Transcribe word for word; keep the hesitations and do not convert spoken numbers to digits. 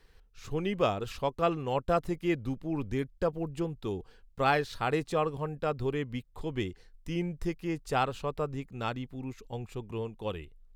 শনিবার সকাল নটা থেকে দুপুর দেড়টা পর্যন্ত প্রায় সাড়ে চার ঘণ্টা ধরে বিক্ষোভে তিন থেকে চার শতাধিক নারী পুরুষ অংশগ্রহণ করে